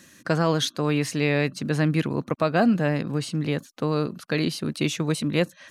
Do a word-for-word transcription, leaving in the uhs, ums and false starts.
Казалось, что если тебя зомбировала пропаганда восемь лет, то, скорее всего, тебе еще восемь лет